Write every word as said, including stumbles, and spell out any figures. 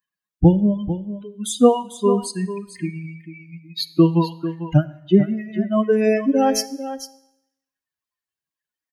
Por tus ojos en Cristo, tan lleno de gracia,